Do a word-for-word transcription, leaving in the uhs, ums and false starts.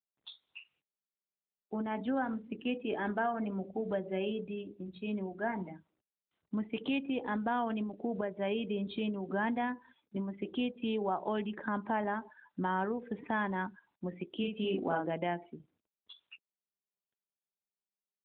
Unajua msikiti ambao ni mkubwa zaidi nchini Uganda? Msikiti ambao ni mkubwa zaidi nchini Uganda ni msikiti wa Old Kampala, maarufu sana msikiti wa Gaddafi.